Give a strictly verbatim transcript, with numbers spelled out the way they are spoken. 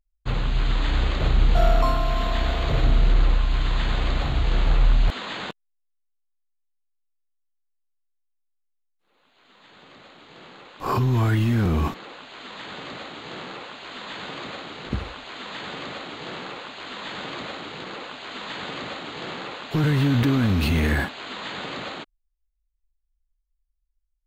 Who are you? What are you doing here?